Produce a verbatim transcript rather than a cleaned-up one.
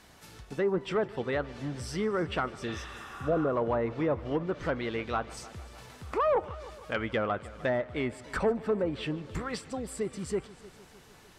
They were dreadful. They had zero chances. one nil away. We have won the Premier League, lads. Woo! There we go, lads. There is confirmation. Bristol City six.